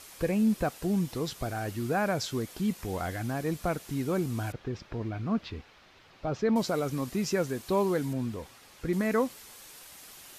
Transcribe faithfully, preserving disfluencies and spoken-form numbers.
treinta puntos para ayudar a su equipo a ganar el partido el martes por la noche. Pasemos a las noticias de todo el mundo. Primero,